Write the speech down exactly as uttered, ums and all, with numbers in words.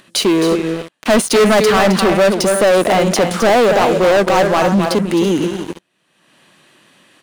to I steered my time to work, to save, and to pray about where God wanted me to be.